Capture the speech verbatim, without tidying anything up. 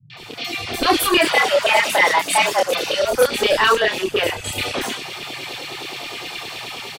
No cubiertas ligeras para la carga de tiempos de aulas ligeras.